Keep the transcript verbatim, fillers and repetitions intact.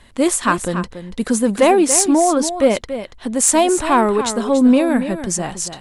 This happened because the very smallest bit had the same power which the whole mirror had possessed.